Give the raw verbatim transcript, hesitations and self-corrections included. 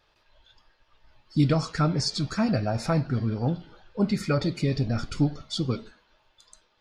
Jedoch kam es zu keinerlei Feindberührung und die Flotte kehrte nach Truk zurück.